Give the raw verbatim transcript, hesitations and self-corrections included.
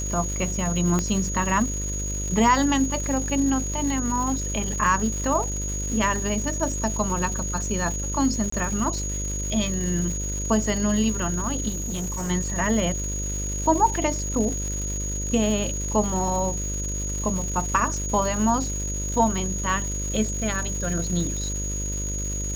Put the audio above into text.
TikTok, que si abrimos Instagram, realmente creo que no tenemos el hábito y a veces hasta como la capacidad de concentrarnos en, pues en un libro, ¿no? Y, y en comenzar a leer. ¿Cómo crees tú que como, como papás podemos fomentar este hábito en los niños?